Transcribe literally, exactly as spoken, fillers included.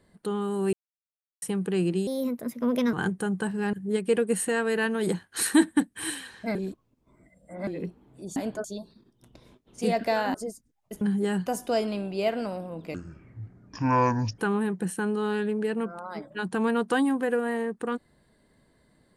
todo y siempre gris, Y entonces como que no no. dan tantas ganas. Ya quiero que sea verano ya. Y, y, y sí, entonces sí, ¿Y sí, tú? acá entonces, Ah, ya estás tú en invierno o qué. Claro. estamos empezando el invierno, Ay, no estamos en otoño, pero eh, pronto.